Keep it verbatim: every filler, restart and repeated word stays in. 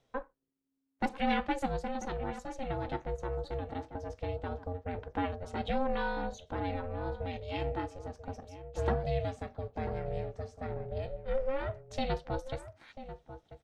Pues primero pensamos en los almuerzos y luego ya pensamos en otras cosas que necesitamos, como por ejemplo para los desayunos, para digamos meriendas y esas cosas. ¿Listo? Y los acompañamientos también. Uh-huh. Sí, los postres. Sí, los postres.